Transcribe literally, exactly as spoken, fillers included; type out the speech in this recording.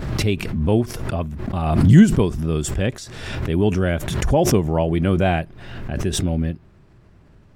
take both of, um, use both of those picks. They will draft twelfth overall. We know that at this moment.